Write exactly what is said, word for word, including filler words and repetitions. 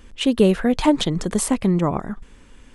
She gave her attention to the second drawer.